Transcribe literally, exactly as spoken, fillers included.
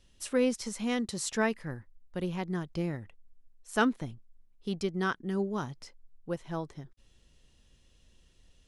He raised his hand to strike her, but he had not dared. Something, he did not know what, withheld him.